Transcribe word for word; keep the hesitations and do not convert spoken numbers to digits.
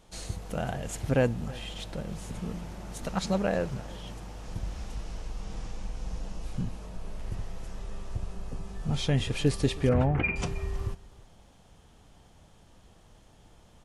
To jest wredność, to jest straszna wredność. Hm. Na szczęście wszyscy śpią.